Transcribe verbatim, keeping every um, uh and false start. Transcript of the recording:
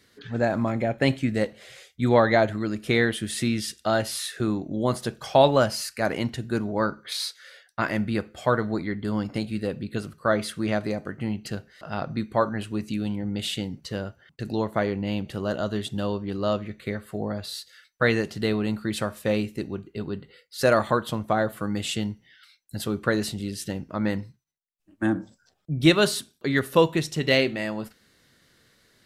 With that in mind, God, thank you that you are a God who really cares, who sees us, who wants to call us, God, into good works uh, and be a part of what you're doing. Thank you that because of Christ, we have the opportunity to uh, be partners with you in your mission, to, to glorify your name, to let others know of your love, your care for us. Pray that today would increase our faith. It would, it would set our hearts on fire for mission. And so we pray this in Jesus' name. Amen. Amen. Give us your focus today, man, with